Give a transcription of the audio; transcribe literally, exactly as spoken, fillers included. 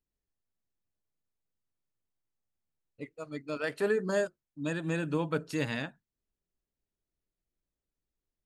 एकदम एकदम एक्चुअली मैं, मेरे मेरे दो बच्चे हैं।